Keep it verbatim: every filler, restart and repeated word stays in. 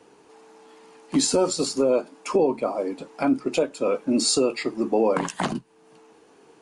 He serves as their tour guide and protector in search of the boy.